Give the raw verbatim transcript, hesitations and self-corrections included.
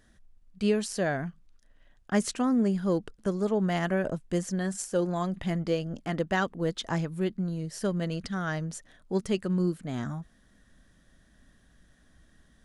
Dear Sir, I strongly hope the little matter of business so long pending and about which I have written you so many times will take a move now.